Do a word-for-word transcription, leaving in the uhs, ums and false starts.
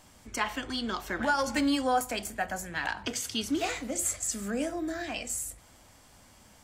Definitely not for rent. Well, the new law states that that doesn't matter. Excuse me? Yeah, this is real nice.